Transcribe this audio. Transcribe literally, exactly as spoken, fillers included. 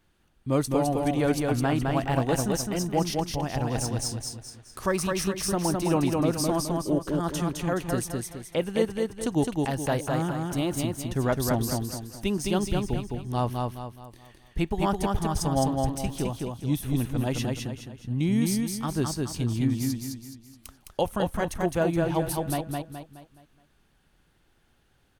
Most viral videos are made by adolescents and watched by adolescents. Crazy tricks someone did on his motorcycle or cartoon characters edited to look as they are dancing to rap songs. Things young people love. People like to pass along particular useful information, news others can use. Offering practical value helps make